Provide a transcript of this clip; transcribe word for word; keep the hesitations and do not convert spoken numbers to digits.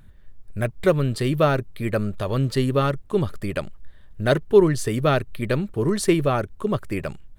நற்றவஞ் செய்வார்க்கிடம் தவஞ்செய்வார்க்கு மஃதிடம் நற்பொருள் செய்வார்க்கிடம் பொருள் செய்வார்க்கு மஃதிடம்